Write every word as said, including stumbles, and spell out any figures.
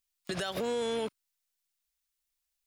Le daron